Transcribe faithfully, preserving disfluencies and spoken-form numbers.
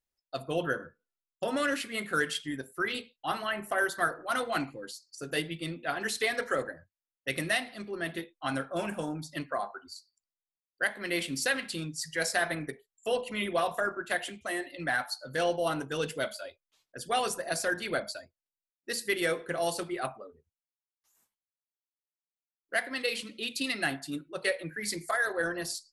of Gold River. Homeowners should be encouraged to do the free online FireSmart one oh one course so that they begin to understand the program. They can then implement it on their own homes and properties. Recommendation seventeen suggests having the full community wildfire protection plan and maps available on the village website, as well as the S R D website. This video could also be uploaded. Recommendation eighteen and nineteen look at increasing fire awareness